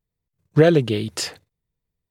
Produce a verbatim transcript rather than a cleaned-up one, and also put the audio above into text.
relegate